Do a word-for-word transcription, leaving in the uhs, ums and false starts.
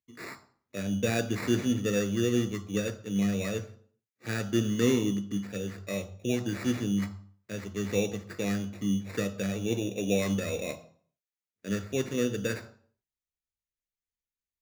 and bad decisions that I really regret in my life have been made because of poor decisions as a result of trying to set that little alarm bell up. And unfortunately, the best